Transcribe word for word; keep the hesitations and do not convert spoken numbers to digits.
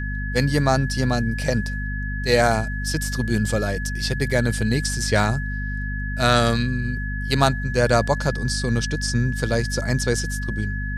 wenn jemand jemanden kennt, der Sitztribünen verleiht, ich hätte gerne für nächstes Jahr ähm, jemanden, der da Bock hat, uns zu unterstützen, vielleicht so ein, zwei Sitztribünen